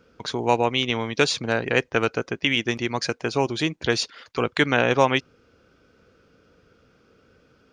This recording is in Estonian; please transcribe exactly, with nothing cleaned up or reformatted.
Maksuvaba miinimumi tõstmine ja ettevõtete dividendimaksete soodusintress tuleb kümme ebamõistlikku